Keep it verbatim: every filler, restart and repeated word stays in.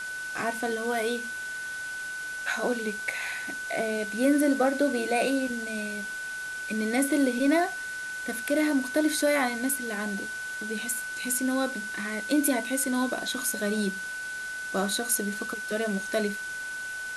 عارفة اللي هو ايه، هقولك آه بينزل برضو بيلاقي ان ان الناس اللي هنا تفكيرها مختلف شوية عن الناس اللي عنده، فبيحس تحسي ان هو بيبقى، انتي هتحسي ان هو بقى شخص غريب، بقى شخص بيفكر بطريقة مختلفة.